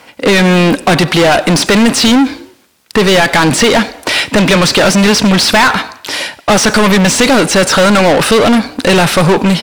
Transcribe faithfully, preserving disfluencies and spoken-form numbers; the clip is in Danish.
Øhm, og det bliver en spændende time. Det vil jeg garantere. Den bliver måske også en lille smule svær. Og så kommer vi med sikkerhed til at træde nogle over fødderne, eller forhåbentlig